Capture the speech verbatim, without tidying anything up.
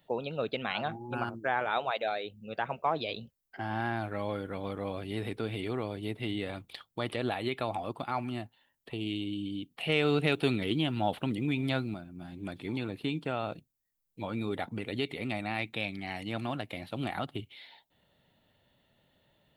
của những người trên mạng á, nhưng mà À, thật ra là ở ngoài đời người ta không có vậy. à rồi rồi rồi, vậy thì tôi hiểu rồi. Vậy thì à, quay trở lại với câu hỏi của ông nha. Thì theo theo tôi nghĩ nha, một trong những nguyên nhân mà mà mà kiểu như là khiến cho mọi người, đặc biệt là giới trẻ ngày nay càng ngày như ông nói là càng sống ảo, thì